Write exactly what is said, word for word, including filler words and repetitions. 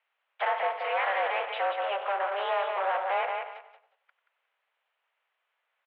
Tras estudiar Derecho y Economía en Budapest,